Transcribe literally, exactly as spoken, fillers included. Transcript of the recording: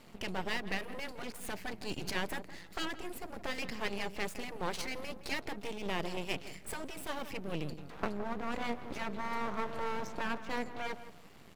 के बगैर बैरून मुल्क सफर की इजाजत, खवातीन से मुतालिक हालिया फैसले माशरे में क्या तब्दीली ला रहे हैं? सऊदी सहाफी बोली, वो दौर है जब हम स्नैपचैट में